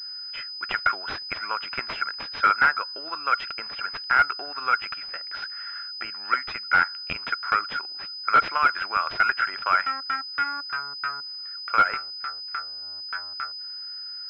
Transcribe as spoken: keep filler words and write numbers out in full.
which of course is Logic Instruments. So I've now got all the Logic Instruments and all the Logic effects being routed back into Pro Tools. And that's live as well, so literally if I play,